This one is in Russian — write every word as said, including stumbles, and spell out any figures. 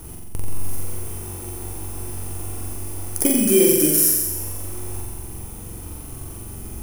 Ты где здесь?